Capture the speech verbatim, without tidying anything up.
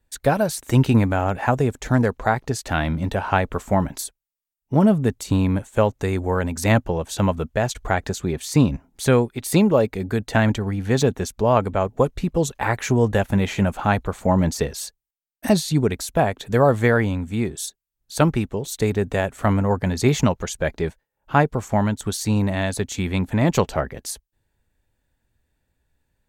It's got us thinking about how they have turned their practice time into high performance. One of the team felt they were an example of some of the best practice we have seen, so it seemed like a good time to revisit this blog about what people's actual definition of high performance is. As you would expect, there are varying views. Some people stated that from an organizational perspective, high performance was seen as achieving financial targets.